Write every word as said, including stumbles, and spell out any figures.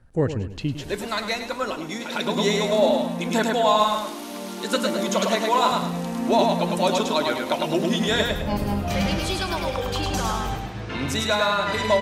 Fortunate teacher. 你副眼鏡咁樣淋雨睇到嘢嘅喎，點踢波啊？一陣就會再踢過啦。哇！咁快出太陽，咁好天嘅。你點知今日冇好天㗎？唔知㗎，希望。